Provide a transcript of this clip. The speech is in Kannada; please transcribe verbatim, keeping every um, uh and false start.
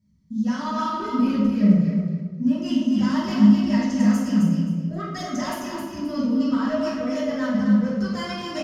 ಯಾವಾಗ್ಲೂ ಬೇರೆ ಬೇರೆ ಅಡ್ಗೆ. ನಿಮ್ಗೆ ಈಗಾಗ್ಲೇ ಬಿ ಪಿ ಅಷ್ಟ್ ಜಾಸ್ತಿ ಇದೆ. ಊಟದಲ್ಲಿ ಜಾಸ್ತಿ ಉಪ್ಪು ತಿನ್ನೋದು ನಿಮ್ ಆರೋಗ್ಯಕ್ಕೆ ಒಳ್ಳೇದಲ್ಲ ಅಂತ ಗೊತ್ತು ತಾನೇ ನಿಮ್ಗೆ?